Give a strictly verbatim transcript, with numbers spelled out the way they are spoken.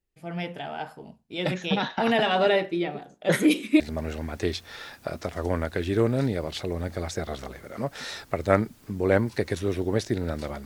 forma de trabajo, i és de que una lavadora de pijamas, així. No és el mateix a Tarragona que a Girona ni a Barcelona que a les Terres de l'Ebre, no? Per tant, volem que aquests dos documents tirin endavant.